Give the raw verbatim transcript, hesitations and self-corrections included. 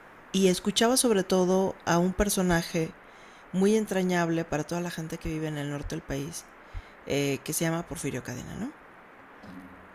Y escuchaba sobre todo a un personaje muy entrañable para toda la gente que vive en el norte del país, eh, que se llama Porfirio Cadena, ¿no?